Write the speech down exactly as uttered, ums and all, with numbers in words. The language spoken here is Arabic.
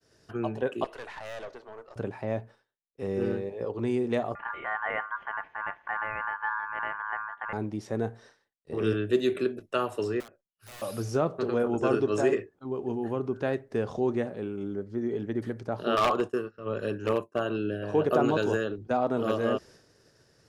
إمم، قطر أكيد. قطر الحياة لو تسمع أغنية قطر الحياة، إمم. آآ أغنية اللي هي قط عندي سَنة، آآ والفيديو كليب بتاعها فظيع. آه بالضبط، و وبرضه بتاعة فظيع. و و وبرضه بتاعة خوجة الفيديو الفيديو كليب بتاع آه، خوجة. عقدة ال اللي هو بتاع ال خوجة بتاع أرن المطوة، غزال. بتاع أرن آه، الغزال. آه.